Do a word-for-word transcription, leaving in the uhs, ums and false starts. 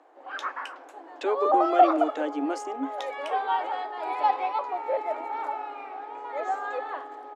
Togo ɗo mari motaji masin.